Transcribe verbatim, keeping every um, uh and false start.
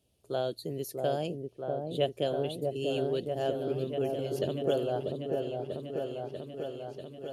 Clouds in the sky. Jaka wished he would have remembered his umbrella.